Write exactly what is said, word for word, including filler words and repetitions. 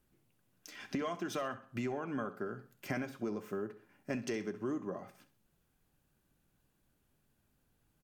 The authors are Bjorn Merker, Kenneth Williford, and David Rudroth.